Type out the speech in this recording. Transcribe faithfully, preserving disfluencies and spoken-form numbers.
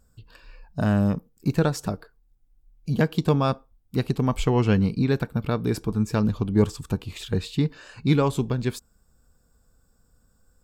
I teraz tak, jaki to ma, jakie to ma przełożenie? Ile tak naprawdę jest potencjalnych odbiorców takich treści? Ile osób będzie w